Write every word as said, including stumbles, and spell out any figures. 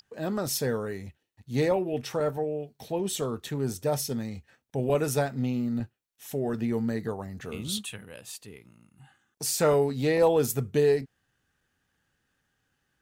emissary, Yale will travel closer to his destiny. But what does that mean for the Omega Rangers? Interesting. So Yale is the big